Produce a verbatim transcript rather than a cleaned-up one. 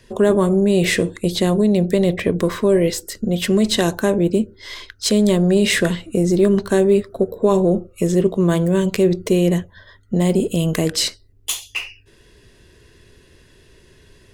Kuraba omu maisho ekya Bwine Impenetrable Forest ni kimwe kya kabiri ky'enyamaishwa eziri omu kabi k'okuhwaho ezirikumanywa nk'ebiteera nari engagi.